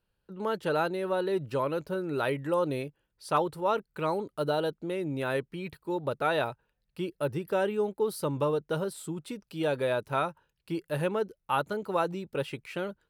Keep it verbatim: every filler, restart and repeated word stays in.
मुकदमा चलाने वाले जोनाथन लाइडलॉ ने साउथवार्क क्राउन अदालत में न्यायपीठ को बताया कि अधिकारियों को संभवतः सूचित किया गया था कि अहमद आतंकवादी प्रशिक्षण